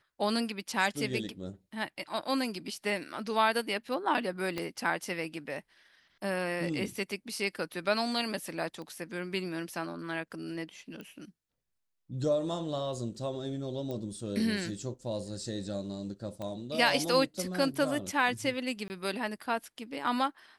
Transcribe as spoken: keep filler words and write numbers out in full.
Onun gibi çerçeve Süpürgelik gibi, mi? ha, e, o- onun gibi işte duvarda da yapıyorlar ya böyle çerçeve gibi. Ee, Hmm. estetik bir şey katıyor. Ben onları mesela çok seviyorum. Bilmiyorum sen onlar hakkında ne düşünüyorsun? Görmem lazım. Tam emin olamadım söylediğin şey. Çok fazla şey canlandı kafamda Ya ama işte o muhtemelen çıkıntılı güzeldir. çerçeveli gibi böyle hani kat gibi ama